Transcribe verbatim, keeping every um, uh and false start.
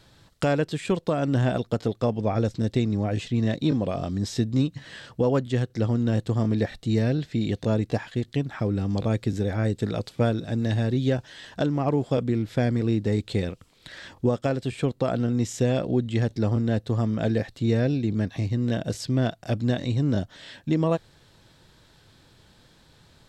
قالت الشرطة أنها ألقت القبض على اثنتين وعشرين امرأة من سيدني ووجهت لهن تهم الاحتيال في إطار تحقيق حول مراكز رعاية الأطفال النهارية المعروفة بالفاميلي داي كير. وقالت الشرطة أن النساء وجهت لهن تهم الاحتيال لمنحهن أسماء أبنائهن لمراكز